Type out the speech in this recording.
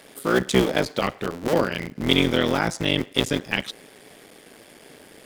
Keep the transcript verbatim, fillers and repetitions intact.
referred to as Doctor Warren, meaning their last name isn't actually